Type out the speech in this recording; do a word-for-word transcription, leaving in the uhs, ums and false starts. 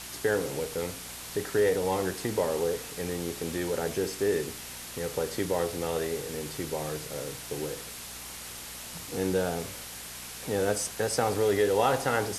experiment with them to create a longer two-bar lick, and then you can do what I just did. You know, play two bars of melody and then two bars of the lick. And uh, you know, that's that sounds really good. A lot of times it's